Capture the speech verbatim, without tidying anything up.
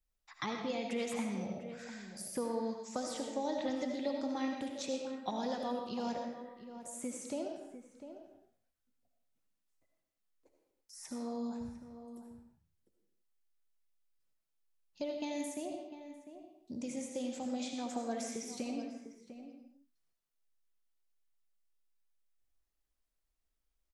I P address, and more. So, first of all, run the below command to check all about your system. So, here you can see this is the information of our system.